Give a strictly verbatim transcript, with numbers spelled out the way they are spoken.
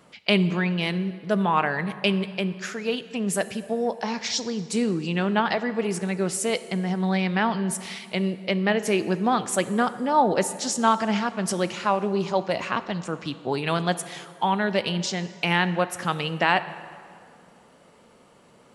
and bring in the modern and and create things that people actually do. You know, not everybody's going to go sit in the Himalayan mountains and and meditate with monks. Like, not no, it's just not going to happen. So like, how do we help it happen for people? You know, and let's honor the ancient and what's coming. That